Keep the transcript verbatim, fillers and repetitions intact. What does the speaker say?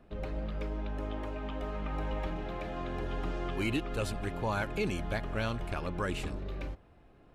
Weed It doesn't require any background calibration.